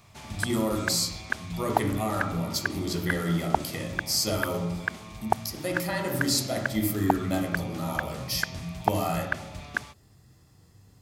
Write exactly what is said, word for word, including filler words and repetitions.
Georg's broken arm once when he was a very young kid. So they kind of respect you for your medical knowledge, but